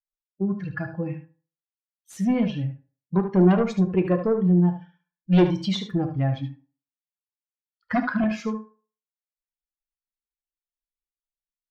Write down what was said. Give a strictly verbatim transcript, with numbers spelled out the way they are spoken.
Утро какое! Свежее, будто нарочно приготовлено для детишек на пляже. Как хорошо!